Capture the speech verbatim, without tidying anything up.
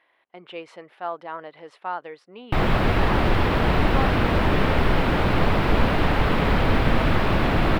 and Jason fell down at his father's knees.